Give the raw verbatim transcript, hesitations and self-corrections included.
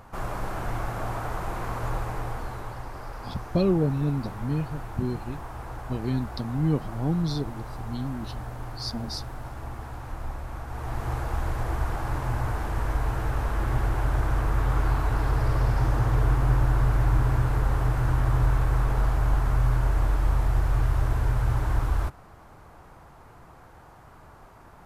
Ar palva mont d'ar merc'hed beure a rae un tamm ur amzer da familhoù sañset.